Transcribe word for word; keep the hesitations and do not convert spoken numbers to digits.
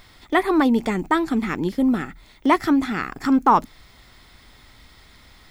แล้วทำไมมีการตั้งคำถามนี้ขึ้นมาและคำถามคำตอบ